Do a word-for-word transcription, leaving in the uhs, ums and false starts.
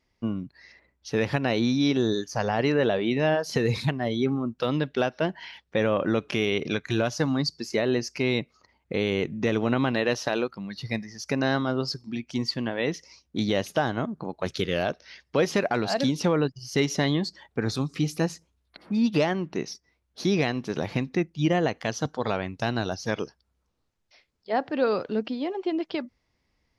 Mm, Se dejan ahí el salario de la vida, se dejan ahí un montón de plata, pero lo que lo que lo hace muy especial es que eh, de alguna manera es algo que mucha gente dice, es que nada más vas a cumplir quince una vez y ya está, ¿no? Como cualquier edad. Puede ser a los Claro. quince o a los dieciséis años, pero son fiestas gigantes, gigantes. La gente tira la casa por la ventana al hacerla. Ya, pero lo que yo no entiendo es que